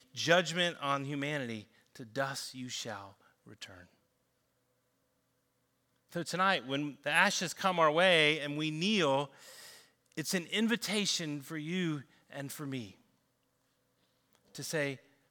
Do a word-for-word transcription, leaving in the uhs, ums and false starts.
judgment on humanity, to dust you shall return. So tonight, when the ashes come our way and we kneel, it's an invitation for you and for me to say,